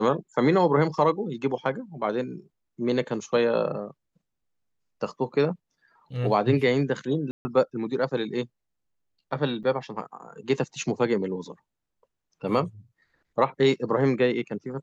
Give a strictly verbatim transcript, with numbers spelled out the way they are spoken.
تمام. فمينا وابراهيم خرجوا يجيبوا حاجه، وبعدين مينا كان شويه تختوه كده، مم. وبعدين جايين داخلين، الب- المدير قفل الايه، قفل الباب عشان ه- جه تفتيش مفاجئ من الوزاره. تمام. راح ايه ابراهيم جاي ايه، كان في